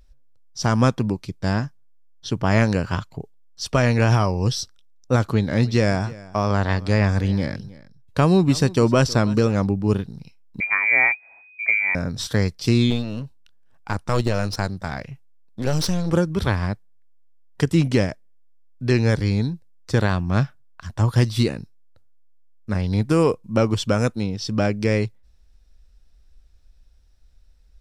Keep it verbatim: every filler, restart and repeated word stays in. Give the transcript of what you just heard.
sama tubuh kita supaya nggak kaku. Supaya nggak haus, lakuin aja olahraga yang ringan. Kamu bisa coba sambil ngabuburit nih, dan stretching atau jalan santai. Nggak usah yang berat-berat. Ketiga, dengerin ceramah atau kajian. Nah ini tuh bagus banget nih sebagai